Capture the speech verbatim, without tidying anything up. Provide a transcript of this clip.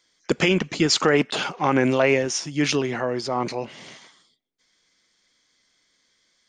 The paint appears scraped on in layers, usually horizontal.